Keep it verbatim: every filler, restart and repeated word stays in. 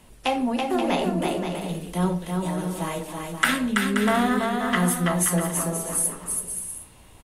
É muito é legal, legal. Então, ela vai, vai animar as nossas